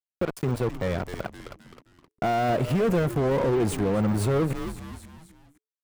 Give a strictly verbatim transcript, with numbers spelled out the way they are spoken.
but it seems okay after that. Uh, hear therefore, O Israel, and observe